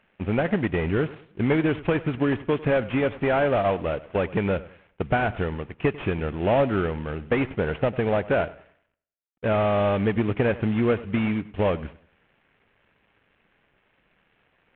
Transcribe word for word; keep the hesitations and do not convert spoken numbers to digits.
and that can be dangerous. And maybe there's places where you're supposed to have G F C I outlets, like in the, the bathroom or the kitchen or the laundry room or the basement or something like that. Uh, maybe looking at some U S B plugs.